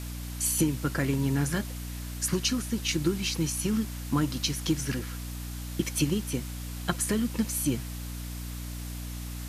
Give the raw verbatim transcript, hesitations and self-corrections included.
Семь поколений назад случился чудовищной силы магический взрыв. И в Тивете абсолютно все